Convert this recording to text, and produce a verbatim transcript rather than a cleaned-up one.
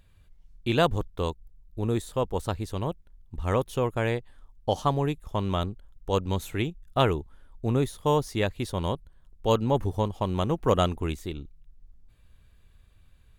ইলা ভট্টক ঊনৈশ শ পঁচাশী চনত ভাৰত চৰকাৰে অসামৰিক সন্মান পদ্মশ্ৰী আৰু ঊনৈশ শ ছিয়াশী চনত পদ্মভূষণ সন্মানো প্ৰদান কৰিছিল।